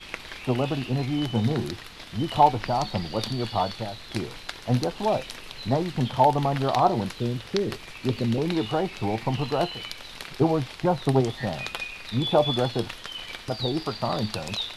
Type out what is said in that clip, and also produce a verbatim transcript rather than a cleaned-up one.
celebrity interviews, and news, you call the shots on what's in your podcast too. And guess what? Now you can call them on your auto insurance too, with the Name Your Price tool from Progressive. It works just the way it sounds. You tell Progressive to pay for car insurance,